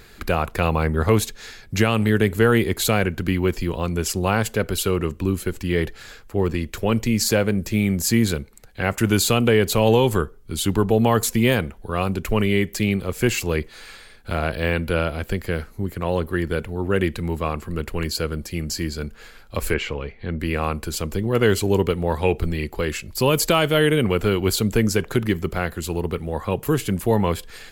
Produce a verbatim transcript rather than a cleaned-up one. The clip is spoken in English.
dot com. I'm your host, John Meerdink. Very excited to be with you on this last episode of Blue fifty-eight for the twenty seventeen season. After this Sunday, it's all over. The Super Bowl marks the end. We're on to twenty eighteen officially. Uh, and uh, I think uh, we can all agree that we're ready to move on from the twenty seventeen season officially and be on to something where there's a little bit more hope in the equation. So let's dive right in with uh, with some things that could give the Packers a little bit more hope. First and foremost,